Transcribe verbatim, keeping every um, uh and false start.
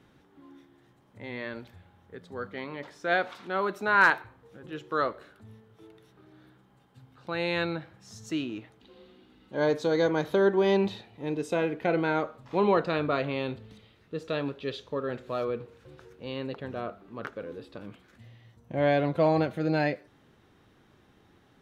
And it's working, except, no it's not. It just broke. Plan C. All right, so I got my third wind and decided to cut them out one more time by hand. This time with just quarter inch plywood. And they turned out much better this time. All right, I'm calling it for the night.